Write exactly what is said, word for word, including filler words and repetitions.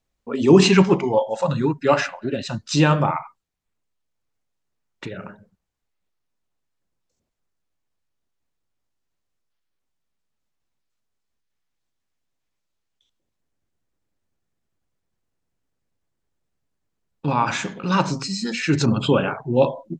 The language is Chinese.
我油其实不多，我放的油比较少，有点像煎吧这样。哇，是辣子鸡是怎么做呀？我